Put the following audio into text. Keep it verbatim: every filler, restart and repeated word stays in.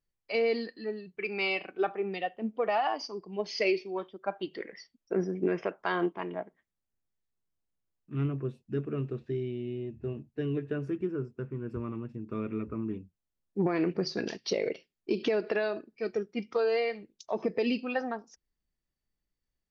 El, el primer, la primera temporada son como seis u ocho capítulos, entonces no está tan, tan larga. No, no, pues de pronto sí to- tengo el chance y quizás este fin de semana me siento a verla también. Bueno, pues suena chévere. ¿Y qué otro, qué otro tipo de, o qué películas más?